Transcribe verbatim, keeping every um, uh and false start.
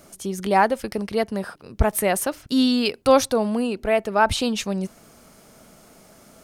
взглядов и конкретных процессов. И то, что мы про это вообще ничего не